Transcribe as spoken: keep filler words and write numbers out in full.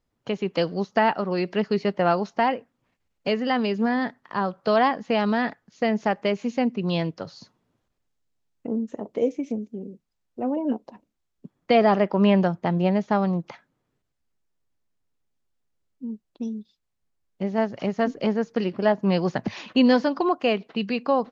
que si te gusta Orgullo y Prejuicio te va a gustar. Es de la misma autora, se llama Sensatez y Sentimientos. Sensatez y Sentimientos. La voy a anotar. Te la recomiendo, también está bonita. Ok. Esas, esas, esas películas me gustan. Y no son como que el típico